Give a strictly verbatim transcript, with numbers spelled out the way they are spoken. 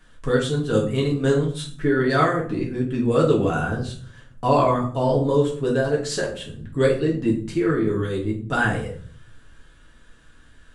Persons of any mental superiority who do otherwise are, almost without exception, greatly deteriorated by it.